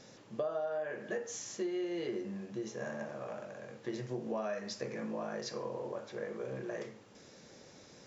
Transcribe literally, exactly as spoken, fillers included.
But let's say in this uh, Facebook wise, Instagram wise, or whatsoever, like